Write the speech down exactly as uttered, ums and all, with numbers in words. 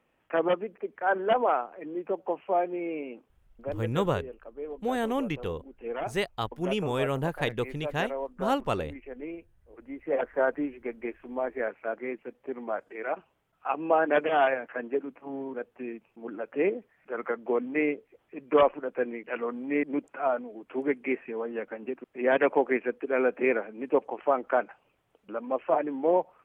Sababii xiqqaan lama inni tokkoffaan ধন্যবাদ। মই আনন্দিত যে আপুনি মই ৰন্ধা খাদ্যখিনি খাই ভাল পালে। Hojii siyaasaatiif geggeessummaa siyaasaa keessatti hirmaadheera. Amma nagaa kan jedhutu natti mul'ate. Dargaggoonni iddoo fudhatanii dhaloonni nutti aanu utuu geggeessee wayya kan jedhu yaada koo keessatti dhalateera. Inni tokkoffaan kana. Lammaffaan immoo